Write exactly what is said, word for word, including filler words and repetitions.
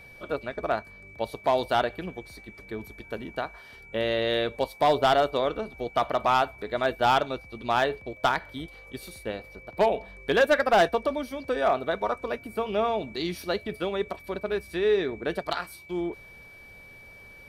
né, galera? Posso pausar aqui, não vou conseguir porque eu uso Pitali, tá? É, posso pausar as hordas, voltar pra base, pegar mais armas e tudo mais, voltar aqui e sucesso, tá bom? Beleza, galera? Então tamo junto aí, ó. Não vai embora com o likezão, não. Deixa o likezão aí pra fortalecer. Um grande abraço.